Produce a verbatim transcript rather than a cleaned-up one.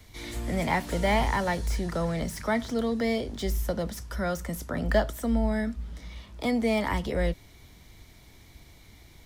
And then after that, I like to go in and scrunch a little bit just so the curls can spring up some more. And then I get ready.